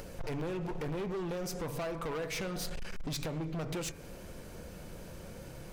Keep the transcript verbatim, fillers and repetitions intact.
enable, enable lens profile corrections which can make materials